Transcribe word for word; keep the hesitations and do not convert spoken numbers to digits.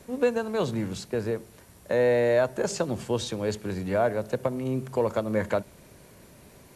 vendendo meus livros, quer dizer, é, até se eu não fosse um ex-presidiário, até para mim colocar no mercado